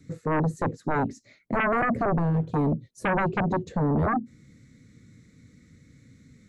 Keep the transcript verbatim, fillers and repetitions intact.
for four to six weeks and then come back in so we can determine